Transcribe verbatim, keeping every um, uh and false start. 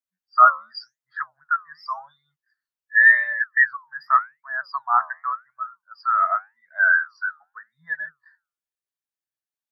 sabe? Isso me chamou muita atenção e é, fez eu começar a acompanhar essa marca, que ela tem uma, essa, essa companhia, né?